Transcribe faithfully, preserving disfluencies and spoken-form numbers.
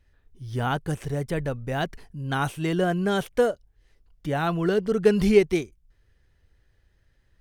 या कचऱ्याच्या डब्यात नासलेलं अन्न असतं, त्यामुळं दुर्गंधी येते.